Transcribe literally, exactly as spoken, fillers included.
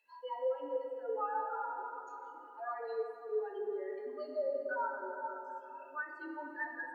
Yeah, I've been doing this for a while. Um, I already used to be one in here. I believe there's um, one or two things that